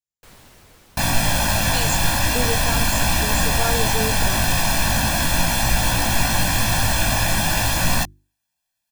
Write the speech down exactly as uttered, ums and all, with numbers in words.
Песня «Были танцы, танцевали до утра».